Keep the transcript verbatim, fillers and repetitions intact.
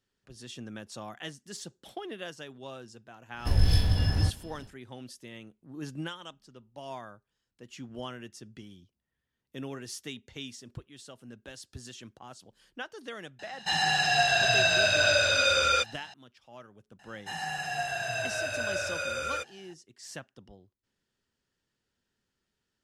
position the Mets are. As disappointed as I was about how this four and three homestand was not up to the bar that you wanted it to be in order to stay pace and put yourself in the best position possible. Not that they're in a bad position, but they need that much harder with the Braves. I said to myself, what is acceptable